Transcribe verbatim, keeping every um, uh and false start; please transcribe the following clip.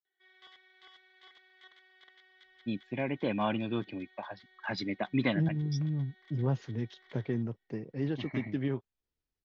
に釣られて、周りの同期もいっぱいはじ始めた、みたいな感じでした。うん、いますね、きっかけになって。え、じゃあちょっと行ってみよう。